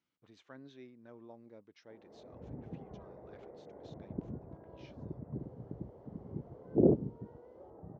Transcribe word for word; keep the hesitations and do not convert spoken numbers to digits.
But his frenzy no longer betrayed itself in futile efforts to escape from the Babiche.